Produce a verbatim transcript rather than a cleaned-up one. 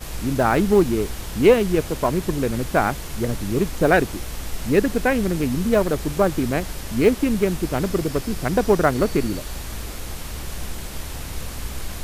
இந்த IOA AIFF அமைப்புகளை நினைச்சா எனக்கு எரிச்சலா இருக்கு. எதுக்கு தான் இவனுங்க இந்தியாவோட ஃபுட்பால் டீமை ஏசியன் கேம்ஸுக்கு அனுப்புறதை பத்தி சண்டை போடுறாங்களோ தெரியல.